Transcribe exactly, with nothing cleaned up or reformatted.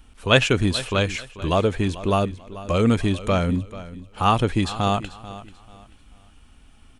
flesh of his flesh, blood of his blood, bone of his bone, heart of his heart.